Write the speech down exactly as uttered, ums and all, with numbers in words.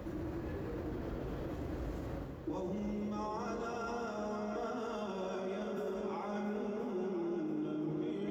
وهم على